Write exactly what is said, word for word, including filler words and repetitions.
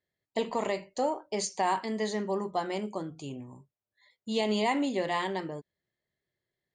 El corrector està en desenvolupament continu i anirà millorant amb el temps.